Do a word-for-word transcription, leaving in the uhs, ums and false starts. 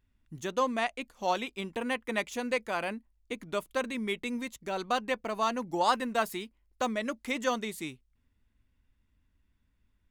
ਜਦੋਂ ਮੈਂ ਇੱਕ ਹੌਲੀ ਇੰਟਰਨੈੱਟ ਕਨੈਕਸ਼ਨ ਦੇ ਕਾਰਨ ਇੱਕ ਦਫ਼ਤਰ ਦੀ ਮੀਟਿੰਗ ਵਿੱਚ ਗੱਲਬਾਤ ਦੇ ਪ੍ਰਵਾਹ ਨੂੰ ਗੁਆ ਦਿੰਦਾ ਸੀ ਤਾਂ ਮੈਨੂੰ ਖਿਝ ਆਉਂਦੀ ਸੀ।